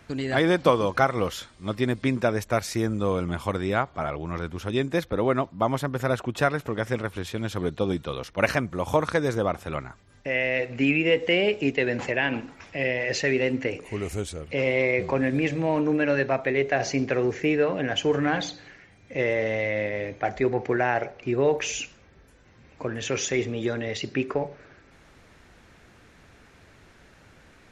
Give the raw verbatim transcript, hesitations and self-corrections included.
Hay de todo, Carlos. No tiene pinta de estar siendo el mejor día para algunos de tus oyentes, pero bueno, vamos a empezar a escucharles porque hacen reflexiones sobre todo y todos. Por ejemplo, Jorge desde Barcelona. Eh, divídete y te vencerán, eh, es evidente. Julio César. Eh, con el mismo número de papeletas introducido en las urnas, eh, Partido Popular y Vox, con esos seis millones y pico,